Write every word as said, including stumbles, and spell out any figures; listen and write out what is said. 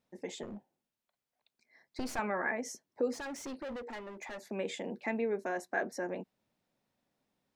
vision. To summarize, Poosang's secret-dependent transformation can be reversed by observing